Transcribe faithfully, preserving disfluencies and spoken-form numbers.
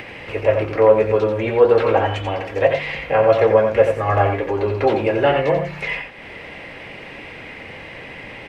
thirty pro ಆಗಿರ್ಬೋದು, ವಿವೋದವರು launch ಮಾಡ್ತಿದ್ದಾರೆ, ಮತ್ತು ಒನ್ ಪ್ಲಸ್ ನಾಡ್ ಆಗಿರ್ಬೋದು, ಟೂ ಎಲ್ಲನೂ